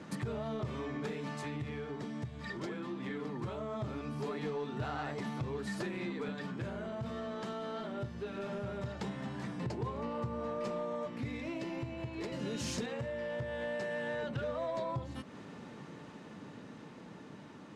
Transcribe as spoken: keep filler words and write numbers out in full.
coming to you. Will you run for your life or save another? Walking in the shadows.